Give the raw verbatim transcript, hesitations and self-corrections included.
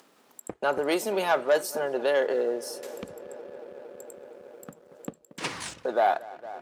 Now the reason we have redstone under there is for that.